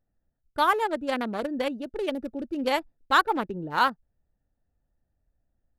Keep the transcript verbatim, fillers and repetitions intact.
காலாவதியான மருந்த எப்படி எனக்கு குடுத்தீங்க? பாக்க மாட்டீங்களா?